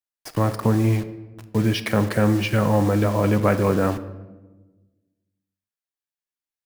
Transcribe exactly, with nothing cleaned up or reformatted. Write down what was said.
قسمت کنی خودش کم کم میشه عامل حال بد آدم.